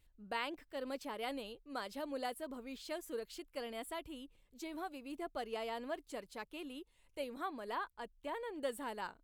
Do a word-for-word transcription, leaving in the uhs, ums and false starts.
Bank कर्मचाऱ्याने माझ्या मुलाचं भविष्य सुरक्षित करण्यासाठी जेव्हा विविध पर्यायांवर चर्चा केली तेव्हा मला अत्यानंद झाला.